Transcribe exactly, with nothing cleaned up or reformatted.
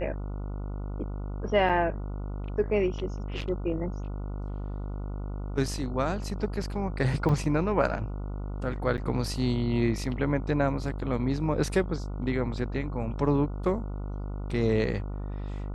creo. O sea, ¿tú qué dices? ¿Tú qué opinas? Pues igual, siento que es como que, como si no innovaran, tal cual, como si simplemente nada más saquen lo mismo. Es que, pues, digamos, ya tienen como un producto que